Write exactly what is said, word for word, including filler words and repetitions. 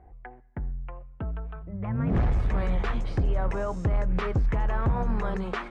That my best friend, she a real bad bitch, got her own money.